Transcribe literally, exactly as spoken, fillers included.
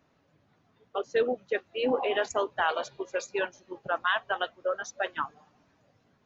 El seu objectiu era assaltar les possessions d'ultramar de la corona espanyola.